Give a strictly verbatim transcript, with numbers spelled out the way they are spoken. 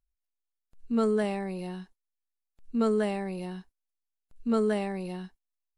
malaria, malaria, malaria.